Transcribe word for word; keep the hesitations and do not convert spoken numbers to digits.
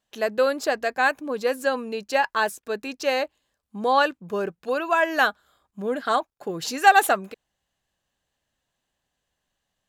फाटल्या दोन दशकांत म्हजे जमनीचे आस्पतीचें मोल भरपूर वाडलां म्हूण हांव खोशी जालां सामकें.